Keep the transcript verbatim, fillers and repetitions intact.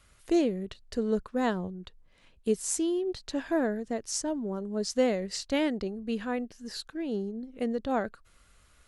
feared to look round. It seemed to her that someone was there standing behind the screen in the dark.